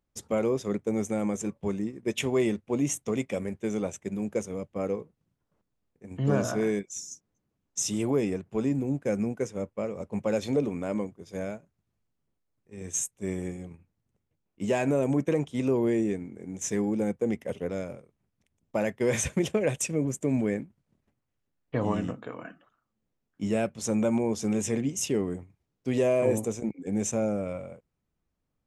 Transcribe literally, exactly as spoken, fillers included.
paros, ahorita no es nada más el poli. De hecho, güey, el poli históricamente es de las que nunca se va a paro. Nah. Entonces, sí, güey, el poli nunca, nunca se va a paro. A comparación del UNAM, aunque sea, este, y ya nada, muy tranquilo, güey, en, en C U, la neta, mi carrera, para que veas, a mí la verdad sí me gusta un buen. Qué Y, bueno, qué bueno. y ya, pues andamos en el servicio, güey. Tú ya Oh, estás en, en esa,